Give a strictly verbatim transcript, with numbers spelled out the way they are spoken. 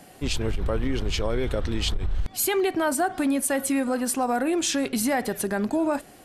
Очень подвижный человек, отличный. Семь лет назад по инициативе Владислава Рымши, зятя Цыганкова,